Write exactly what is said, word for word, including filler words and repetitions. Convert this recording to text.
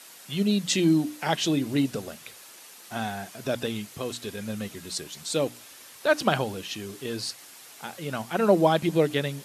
you need to actually read the link uh, that they posted and then make your decision. So that's my whole issue is, uh, you know, I don't know why people are getting